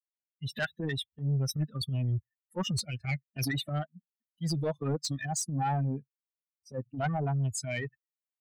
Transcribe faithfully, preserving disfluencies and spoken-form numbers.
ich dachte, ich bringe was mit aus meinem Forschungsalltag. Also ich war diese Woche zum ersten Mal seit langer, langer Zeit